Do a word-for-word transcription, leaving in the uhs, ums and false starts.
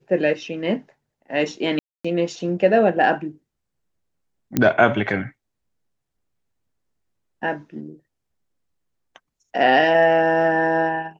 العشرينات عش... يعني عشرين عشرين كده ولا قبل؟ لا قبل كده. قبل. آه...